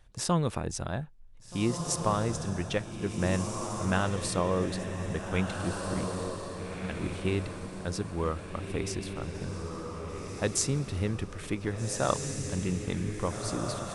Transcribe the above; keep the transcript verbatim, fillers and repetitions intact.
The Song of Isaiah. He is despised and rejected of men, a man of sorrows and acquainted with grief, and we hid, as it were, our faces from him. It had seemed to him to prefigure himself, and in him the prophecy was fulfilled.